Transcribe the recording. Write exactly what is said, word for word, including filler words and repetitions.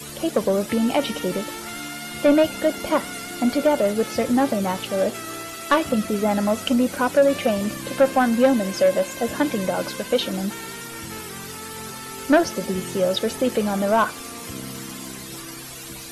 capable of being educated. They make good pets, and together with certain other naturalists, I think these animals can be properly trained to perform yeoman service as hunting dogs for fishermen. Most of these seals were sleeping on the rocks.